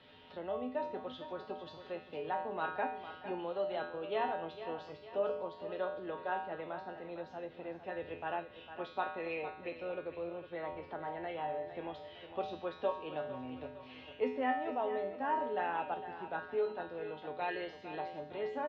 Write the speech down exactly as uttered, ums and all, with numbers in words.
gastronómicas que por supuesto pues ofrece la comarca y un modo de apoyar a nuestro sector hostelero local, que además han tenido esa deferencia de preparar pues parte de, de todo lo que podemos ver aquí esta mañana, y agradecemos por supuesto enormemente. Este año va a aumentar la participación tanto de los locales y las empresas